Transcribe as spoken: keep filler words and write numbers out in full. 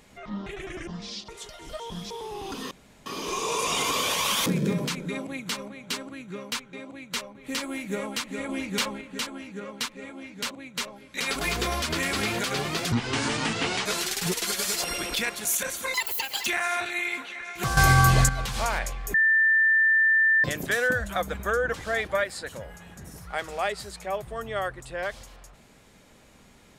we go, here we go, here we go, here we go, here we go, here we go, here we go, here we go, we go, here we go, here we go. We catch a successful Cali. Hi, inventor of the Bird of Prey bicycle. I'm a licensed California architect.